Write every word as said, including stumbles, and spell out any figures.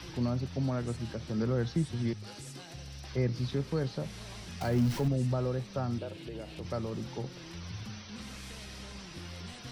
uno hace como la clasificación de los ejercicios, y ejercicio de fuerza, hay como un valor estándar de gasto calórico